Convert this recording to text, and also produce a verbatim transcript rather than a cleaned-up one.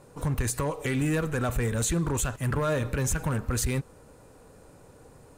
contestó el líder de la Federación Rusa en rueda de prensa con el presidente